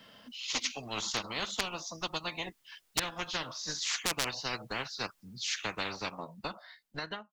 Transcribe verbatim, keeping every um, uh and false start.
hiç umursamıyor. Sonrasında bana gelip ya hocam siz şu kadar saat ders yaptınız şu kadar zamanda. Neden